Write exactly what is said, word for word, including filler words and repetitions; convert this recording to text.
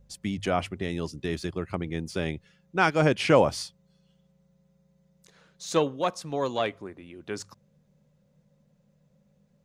Speed, Josh McDaniels, and Dave Ziegler coming in saying, nah, go ahead, show us. So what's more likely to you? Does